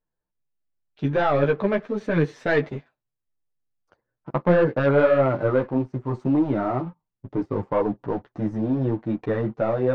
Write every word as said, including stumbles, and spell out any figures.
Que da hora. Como é que funciona esse site? Rapaz, ela, ela é como se fosse uma I A. O pessoal fala o promptzinho, o que quer e tal, e